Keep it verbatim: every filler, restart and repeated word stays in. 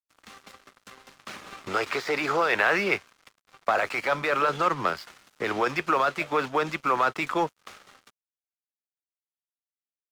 No hay que ser hijo de nadie. ¿Para qué cambiar las normas? El buen diplomático es buen diplomático